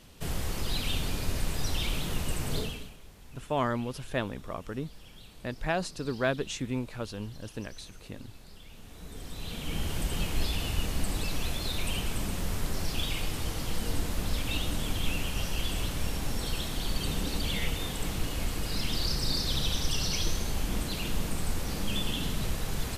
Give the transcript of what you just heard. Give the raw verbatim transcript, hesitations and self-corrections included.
The farm was a family property, and passed to the rabbit-shooting cousin as the next of kin.